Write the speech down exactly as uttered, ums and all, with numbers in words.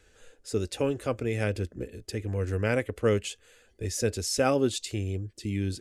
So the towing company had to take a more dramatic approach. They sent a salvage team to use